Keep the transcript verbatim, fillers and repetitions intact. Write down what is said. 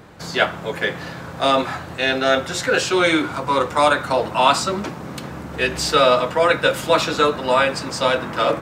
Yeah, okay. Um, and I'm just going to show you about a product called Awesome. It's uh, a product that flushes out the lines inside the tub.